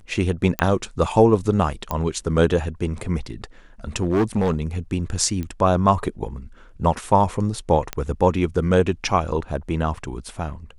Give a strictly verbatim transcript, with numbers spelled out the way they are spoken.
She had been out the whole of the night on which the murder had been committed, and towards morning had been perceived by a market woman not far from the spot where the body of the murdered child had been afterwards found.